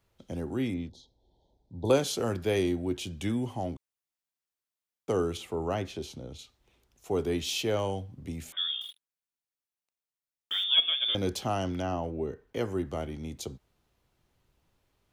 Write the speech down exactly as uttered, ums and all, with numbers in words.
And it reads, "Blessed are they which do hunger and thirst for righteousness, for they shall be filled." In a time now where everybody needs a